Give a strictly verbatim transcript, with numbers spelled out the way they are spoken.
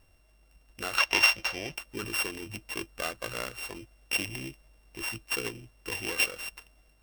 Nach dessen Tod wurde seine Witwe Barbara von Tilly Besitzerin der Herrschaft.